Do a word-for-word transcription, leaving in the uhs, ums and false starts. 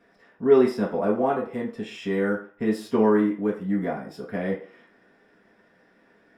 Really simple. I wanted him to share his story with you guys, okay?